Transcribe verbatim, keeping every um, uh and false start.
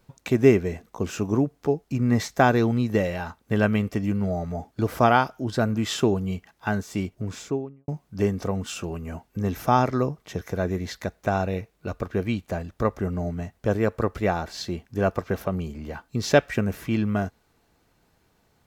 che deve, col suo gruppo, innestare un'idea nella mente di un uomo. Lo farà usando i sogni, anzi un sogno dentro un sogno. Nel farlo cercherà di riscattare la propria vita, il proprio nome, per riappropriarsi della propria famiglia. Inception è film